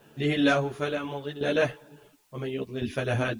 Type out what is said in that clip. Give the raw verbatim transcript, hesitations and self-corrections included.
يهده الله فلا مضل له ومن يضلل فلا هادي